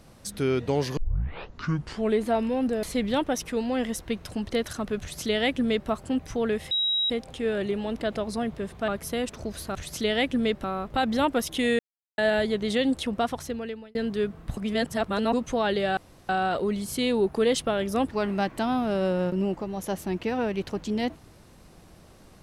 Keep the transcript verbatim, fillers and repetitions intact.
C'est dangereux. Pour les amendes, c'est bien parce qu'au moins ils respecteront peut-être un peu plus les règles, mais par contre pour le fait que les moins de quatorze ans ils peuvent pas avoir accès, je trouve ça plus les règles, mais pas, pas bien parce que il euh, y a des jeunes qui n'ont pas forcément les moyens de procurer maintenant pour aller à, à, au lycée ou au collège par exemple. Le matin, euh, nous on commence à cinq heures, les trottinettes.